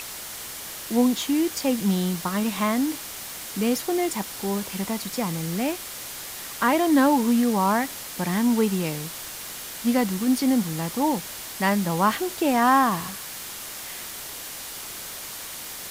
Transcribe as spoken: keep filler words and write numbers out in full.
Won't you take me by the hand? 내 손을 잡고 데려다 주지 않을래? I don't know who you are, but I'm with you. 네가 누군지는 몰라도 난 너와 함께야.